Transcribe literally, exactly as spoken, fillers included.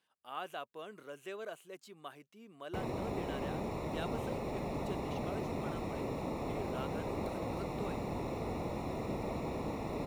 आज आपण रजेवर असल्याची माहिती मला न देणाऱ्या व्यावसायिक व्यक्तीच्या निष्काळजीपणामुळे मी रागाने गदगदतोय.